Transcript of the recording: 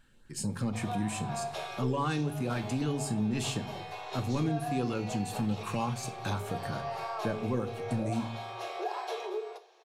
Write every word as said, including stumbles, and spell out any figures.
and contributions align with the ideals and mission of women theologians from across Africa that work in the